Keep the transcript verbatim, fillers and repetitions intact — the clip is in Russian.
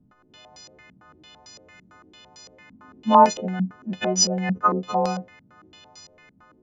Маркина опять звонят в колокола.